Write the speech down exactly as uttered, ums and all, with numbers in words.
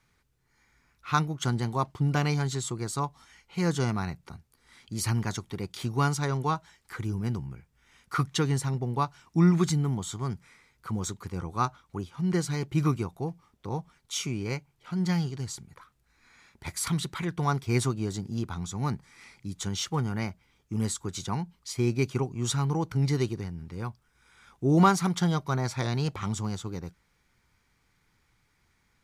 한국 전쟁과 분단의 현실 속에서 헤어져야만 했던 이산 가족들의 기구한 사연과 그리움의 눈물, 극적인 상봉과 울부짖는 모습은 그 모습 그대로가 우리 현대사의 비극이었고 또 치유의 현장이기도 했습니다. 백삼십팔 일 동안 계속 이어진 이 방송은 이천십오 년에 유네스코 지정 세계기록 유산으로 등재되기도 했는데요. 오만 삼천여 건의 사연이 방송에 소개됐고